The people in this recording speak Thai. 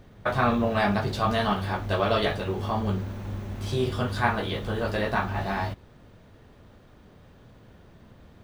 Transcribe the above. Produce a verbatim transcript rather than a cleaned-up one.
ทางโรงแรมรับผิดชอบแน่นอนครับแต่ว่าเราอยากจะรู้ข้อมูลที่ค่อนข้างละเอียดเพื่อที่เราจะได้ตามหาได้